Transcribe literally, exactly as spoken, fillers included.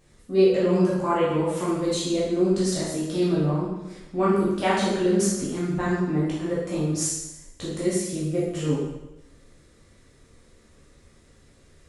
way along the corridor from which he had noticed as he came along. One could catch a glimpse of the embankment and the Thames. To this he withdrew.